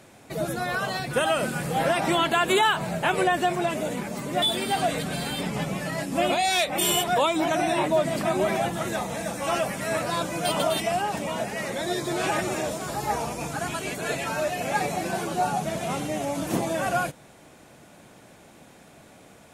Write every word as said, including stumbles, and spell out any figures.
चलो क्यों हटा दिया? एम्बुलेंस एम्बुलेंस कोई निकलने की कोशिश